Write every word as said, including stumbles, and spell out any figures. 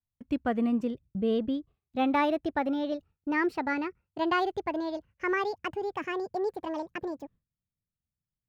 രണ്ടായിരത്തി പതിനഞ്ചിൽ ബേബി, രണ്ടായിരത്തി പതിനേഴിൽ നാം ഷബാന, രണ്ടായിരത്തി പതിനേഴിൽ ഹമാരി അധൂരി കഹാനി എന്നീ ചിത്രങ്ങളിൽ അഭിനയിച്ചു.